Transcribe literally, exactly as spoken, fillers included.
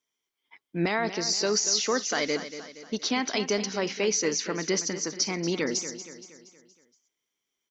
Marek is so short-sighted, he can't identify faces from a distance of ten meters.